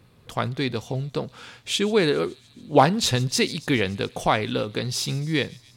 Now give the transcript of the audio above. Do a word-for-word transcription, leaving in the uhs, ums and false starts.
团队的轰动，是为了完成这一个人的快乐跟心愿，